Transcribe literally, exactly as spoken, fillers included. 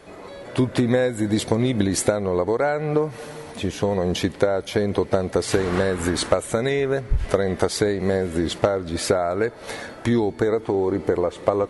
Tutti i mezzi disponibili stanno lavorando, ci sono in città centottantasei mezzi spazzaneve, trentasei mezzi spargisale, più operatori per la spallatura